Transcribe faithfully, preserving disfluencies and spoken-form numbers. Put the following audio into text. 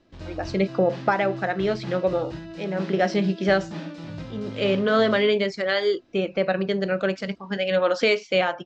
aplicaciones como para buscar amigos, sino como en aplicaciones que quizás in- eh, no de manera intencional te, te permiten tener conexiones con gente que no conoces, sea